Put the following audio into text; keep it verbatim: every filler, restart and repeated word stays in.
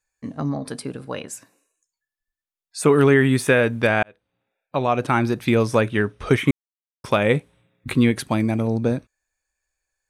in a multitude of ways. So earlier you said that a lot of times it feels like you're pushing play. Can you explain that a little bit?